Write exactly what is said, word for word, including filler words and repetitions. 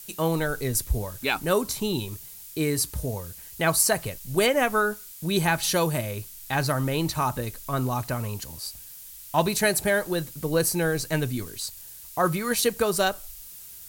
owner is poor. Yeah. No team is poor. Now, second, whenever we have Shohei as our main topic on Locked On Angels, I'll be transparent with the listeners and the viewers. Our viewership goes up.